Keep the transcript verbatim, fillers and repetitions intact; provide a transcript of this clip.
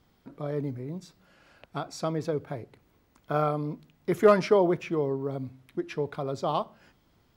by any means. Uh, some is opaque. Um, if you're unsure which your, um, which your colours are,